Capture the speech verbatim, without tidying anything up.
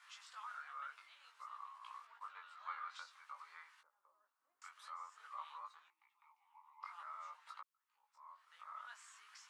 أيوة أكيد كل الفيروسات دي طبيعي بسبب الأمراض اللي بتنتقل بعدها بتتعرض لبعض.